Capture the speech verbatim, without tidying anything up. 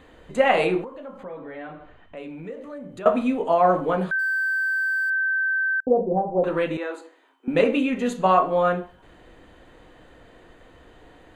Today, we're going to program a Midland W R one hundred. If you have weather radios, maybe you just bought one.